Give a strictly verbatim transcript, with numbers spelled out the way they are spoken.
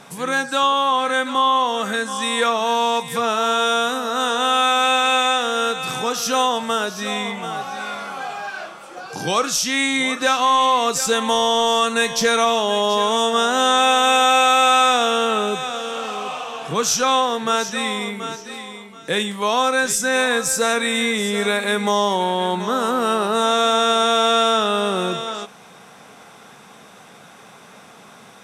فردار ماه ضیافت خوش آمدی، خورشید آسمان کرامت خوش آمدی، ای وارث سریر امامت